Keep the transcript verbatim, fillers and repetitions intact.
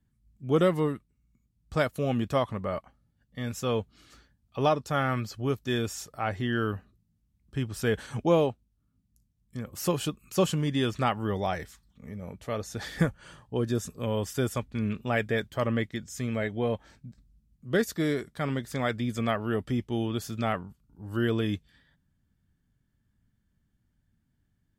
whatever platform you're talking about. And so a lot of times with this, I hear people say, well, you know, social, social media is not real life, you know, try to say, or just uh, say something like that, try to make it seem like, well, basically kind of make it seem like these are not real people. This is not really